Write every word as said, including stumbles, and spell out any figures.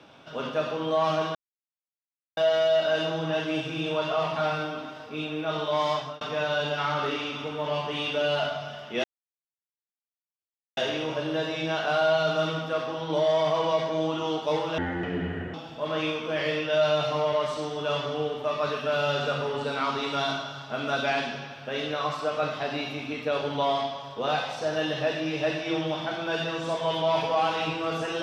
واتقوا الله تساءلون به والأرحام إن الله كان عليكم رقيبا يا أيها الذين آمنوا اتقوا الله وقولوا قولا ومن يطع الله ورسوله فقد فاز فوزا عظيما أما بعد فإن أصدق الحديث كتاب الله وأحسن الهدي هدي محمد صلى الله عليه وسلم